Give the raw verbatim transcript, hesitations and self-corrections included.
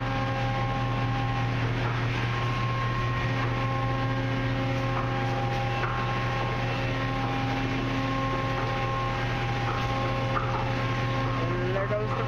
Let us